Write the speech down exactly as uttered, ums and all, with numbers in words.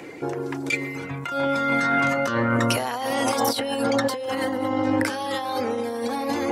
Geldi çöktü karanlık.